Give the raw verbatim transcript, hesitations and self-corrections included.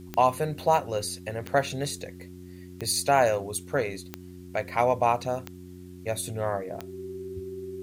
Often plotless and impressionistic, his style was praised by Kawabata Yasunari.